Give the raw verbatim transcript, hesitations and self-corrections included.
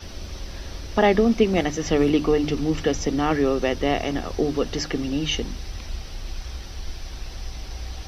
But I don't think we're necessarily going to move to a scenario where there is an overt discrimination.